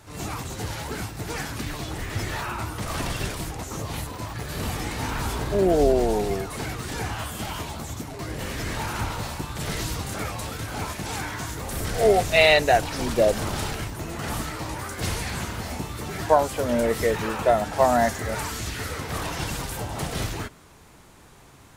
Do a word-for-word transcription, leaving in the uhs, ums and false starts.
Oh. Oh, and that's me dead. Farm Terminator character got in a car accident.